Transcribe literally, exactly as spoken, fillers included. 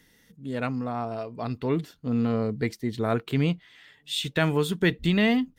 eram la Untold, în backstage la Alchemy și te-am văzut pe tine